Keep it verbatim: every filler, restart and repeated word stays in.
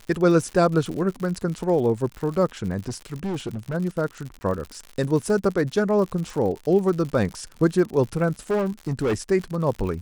It will establish workmen's control over production and distribution of manufactured products, and will set up a general control over the banks, which it will transform into a state monopoly.